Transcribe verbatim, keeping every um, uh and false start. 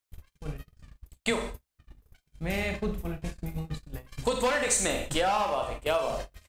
क्यों? मैं खुद पॉलिटिक्स में हूँ, खुद पॉलिटिक्स में। क्या बात है, क्या बात है।